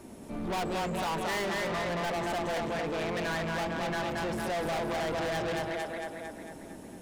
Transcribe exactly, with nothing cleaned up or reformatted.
Wabian Soccer is the metal support for the game, and I'm lucky enough to so love what I do every